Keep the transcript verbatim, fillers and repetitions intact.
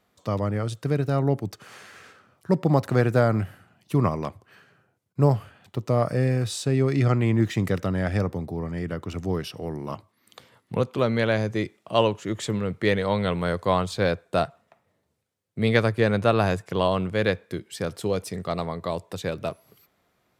vastaavaan ja sitten vedetään loput. Loppumatka vedetään junalla. No, tota, se ei ole ihan niin yksinkertainen ja helpon kuuloinen idea kuin se voisi olla. Mulle tulee mieleen heti aluksi yksi semmoinen pieni ongelma, joka on se, että minkä takia ne tällä hetkellä on vedetty sieltä Suezin kanavan kautta sieltä